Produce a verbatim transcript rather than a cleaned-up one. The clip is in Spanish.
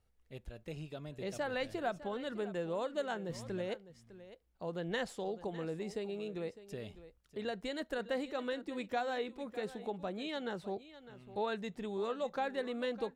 Estratégicamente. Esa leche la pone el vendedor de la Nestlé o de Nestle, como le dicen en inglés. Sí. Y la tiene estratégicamente ubicada ahí porque su compañía Nestle o el distribuidor local de alimentos